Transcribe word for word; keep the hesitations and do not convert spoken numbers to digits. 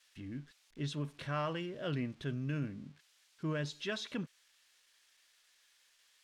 interview is with Carly Alinta Noon, who has just completed